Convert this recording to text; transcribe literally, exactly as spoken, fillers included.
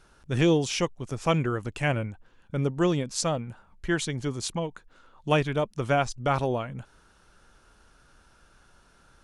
The hills shook with the thunder of the cannon, and the brilliant sun, piercing through the smoke, lighted up the vast battle line.